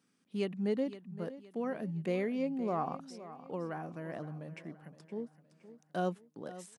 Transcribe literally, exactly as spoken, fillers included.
He admitted, but for unvarying laws, or rather elementary principles, of bliss.